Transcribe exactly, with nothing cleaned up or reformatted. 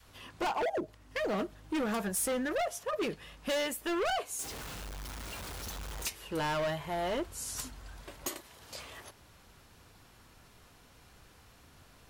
But, oh, hang on, you haven't seen the rest, have you? Here's the rest. Flower heads.